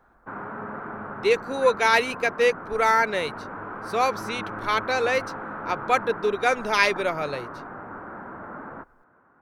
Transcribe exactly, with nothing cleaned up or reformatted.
देखू ओ गाड़ी कतेक पुरान अछि। सब सीट फाटल अछि आ बड्ड दुर्गन्ध आबि रहल अछि।